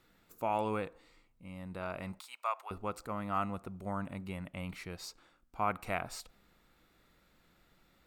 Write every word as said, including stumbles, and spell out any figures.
follow it and uh, and keep up with what's going on with the Born Again Anxious podcast.